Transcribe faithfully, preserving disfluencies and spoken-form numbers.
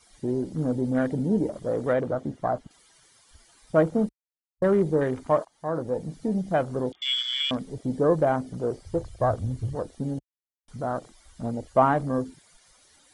to you know the American media. They write about these five. So I think very, very hard part of it, and students have little. If you go back to those six buttons of what humans are about, and the five most